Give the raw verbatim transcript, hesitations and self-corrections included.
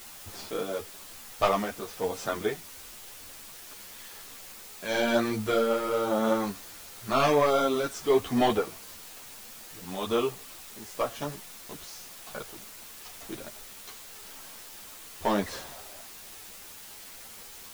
uh, parameters for assembly. And uh, now uh, let's go to model. The model instruction. Oops, I had to do that. Point